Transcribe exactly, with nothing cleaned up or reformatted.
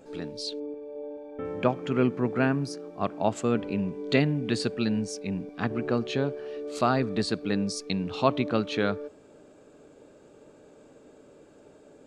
disciplines. Doctoral programs are offered in ten disciplines in agriculture, five disciplines in horticulture,